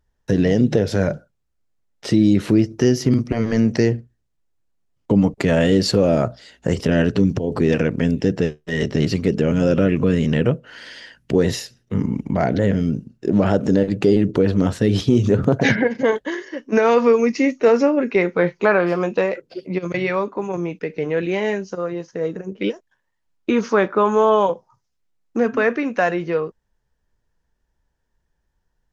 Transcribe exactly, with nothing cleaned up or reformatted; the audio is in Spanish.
Excelente, o sea, si fuiste simplemente como que a eso, a, a distraerte un poco y de repente te, te dicen que te van a dar algo de dinero, pues mm, vale, mm, vas a tener que ir pues más seguido. No, fue muy chistoso porque, pues claro, obviamente yo me llevo como mi pequeño lienzo y estoy ahí tranquila. Y fue como, ¿me puede pintar? Y yo,